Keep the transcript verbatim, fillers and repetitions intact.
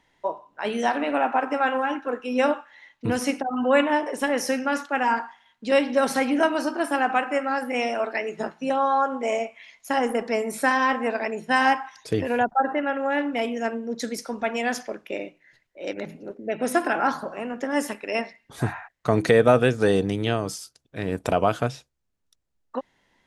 ayudarme con la parte manual porque yo no soy tan buena, ¿sabes? Soy más para... Yo os ayudo a vosotras a la parte más de organización, de, ¿sabes? De pensar, de organizar, sí. Pero la parte manual me ayudan mucho mis compañeras porque eh, me, me cuesta trabajo, ¿eh? No te vayas a creer. ¿Con qué edades de niños eh, trabajas?